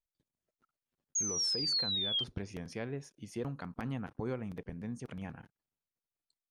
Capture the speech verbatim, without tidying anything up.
Los seis candidatos presidenciales hicieron campaña en apoyo a la independencia ucraniana.